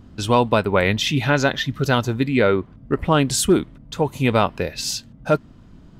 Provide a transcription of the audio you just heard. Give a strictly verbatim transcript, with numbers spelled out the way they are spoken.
as well, by the way, and she has actually put out a video replying to Swoop, talking about this. Her